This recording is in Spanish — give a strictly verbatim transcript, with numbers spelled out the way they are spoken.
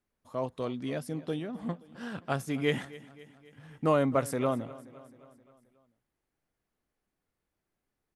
enojados todo el día, siento yo. Así que, no, en Barcelona.